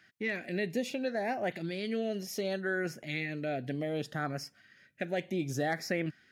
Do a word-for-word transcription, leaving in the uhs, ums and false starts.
Yeah, in addition to that, like Emmanuel Sanders and uh, Demaryius Thomas have like the exact same